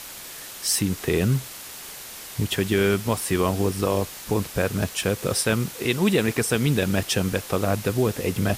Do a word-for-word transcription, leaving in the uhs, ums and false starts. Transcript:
szintén, úgyhogy masszívan hozza a pont per meccset. Azt hiszem, én úgy emlékeztem, minden meccsen betalált, de volt egy meccs,